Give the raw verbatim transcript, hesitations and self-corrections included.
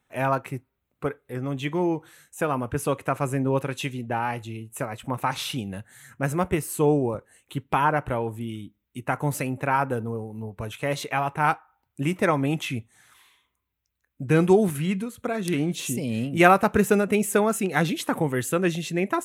ela que... Eu não digo, sei lá, uma pessoa que tá fazendo outra atividade, sei lá, tipo uma faxina. Mas uma pessoa que para pra ouvir e tá concentrada no, no podcast, ela tá literalmente dando ouvidos pra gente. Sim. E ela tá prestando atenção, assim, a gente tá conversando, a gente nem tá